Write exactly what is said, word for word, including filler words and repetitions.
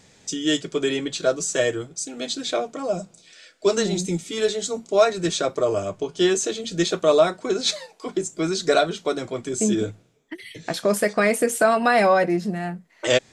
que poderia me tirar do sério. Eu simplesmente deixava pra lá. Quando a gente tem filho, a gente não pode deixar pra lá, porque se a gente deixa pra lá, coisas, coisas, coisas graves podem acontecer. As consequências são maiores, né?